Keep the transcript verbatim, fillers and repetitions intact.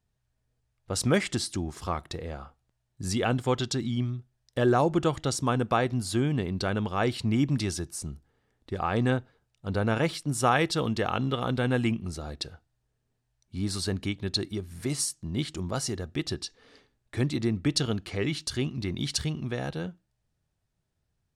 »Was möchtest du?« fragte er. Sie antwortete ihm: »Erlaube doch, dass meine beiden Söhne in deinem Reich neben dir sitzen, der eine an deiner rechten Seite und der andere an deiner linken Seite.« Jesus entgegnete: »Ihr wisst nicht, um was ihr da bittet. Könnt ihr den bitteren Kelch trinken, den ich trinken werde?«